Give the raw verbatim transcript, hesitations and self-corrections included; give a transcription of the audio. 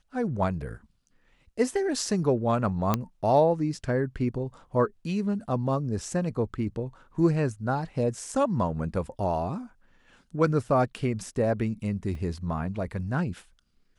I wonder, is there a single one among all these tired people, or even among the cynical people, who has not had some moment of awe when the thought came stabbing into his mind like a knife?